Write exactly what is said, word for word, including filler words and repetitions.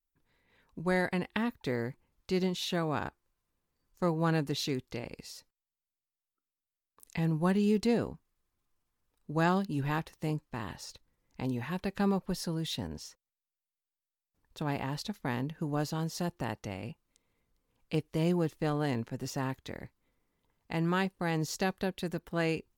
where an actor didn't show up for one of the shoot days. And what do you do? Well, you have to think fast, and you have to come up with solutions. So I asked a friend who was on set that day if they would fill in for this actor, and my friend stepped up to the plate